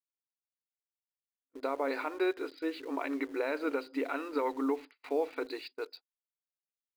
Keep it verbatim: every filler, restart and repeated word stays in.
Dabei handelt es sich um ein Gebläse, das die Ansaugluft vorverdichtet.